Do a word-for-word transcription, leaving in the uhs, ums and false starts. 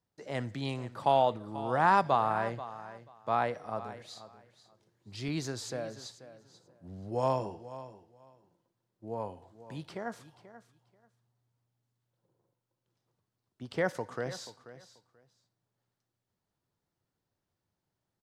and being called rabbi by others. Jesus says, whoa, whoa, be careful. Be careful, Chris.